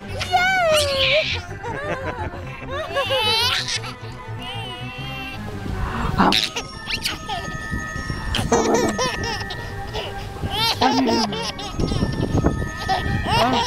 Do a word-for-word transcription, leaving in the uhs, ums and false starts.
Yay!